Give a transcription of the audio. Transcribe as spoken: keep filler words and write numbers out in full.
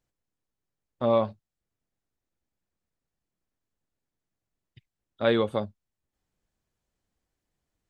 اه. ايوه فاهم.